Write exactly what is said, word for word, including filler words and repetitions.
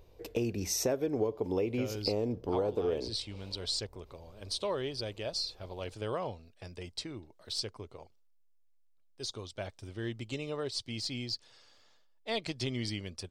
eighty-seven. Welcome, ladies because and brethren. Our lives as humans are cyclical, and stories, I guess, have a life of their own, and they too are cyclical. This goes back to the very beginning of our species and continues even today.